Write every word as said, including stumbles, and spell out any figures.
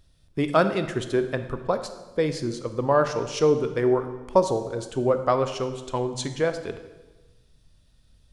The uninterested and perplexed faces of the marshals showed that they were puzzled as to what Balashëv's tone suggested.